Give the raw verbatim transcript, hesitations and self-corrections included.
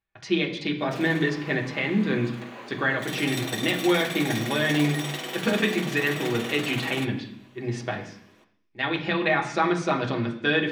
T H T Plus members can attend, and it's a great opportunity for networking and learning. The perfect example of edutainment in this space. Now, we held our summer summit on the third of